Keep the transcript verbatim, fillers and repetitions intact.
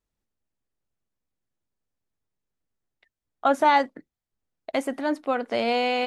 O sea, ese transporte